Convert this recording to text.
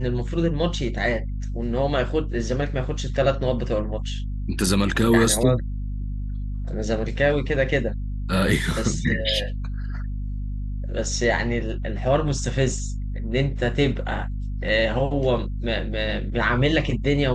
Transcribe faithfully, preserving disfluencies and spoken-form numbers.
ان المفروض الماتش يتعاد، وان هو ما ياخد الزمالك ما ياخدش الثلاث نقط بتوع الماتش. انت زملكاوي يا يعني اسطى؟ هو انا زملكاوي كده كده. ايوه. بس بس يعني ال- الحوار مستفز ان انت تبقى، آه، هو م- م- بيعامل لك الدنيا